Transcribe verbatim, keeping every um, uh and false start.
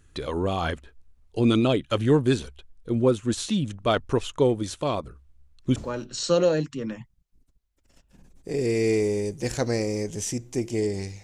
arrived on the night of your visit and was received by Praskovy's father, who... ¿Cuál solo él tiene? Eh, déjame decirte que